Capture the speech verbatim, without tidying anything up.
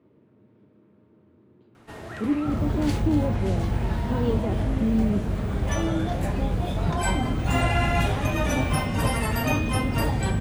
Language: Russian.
Времени пошло тоже.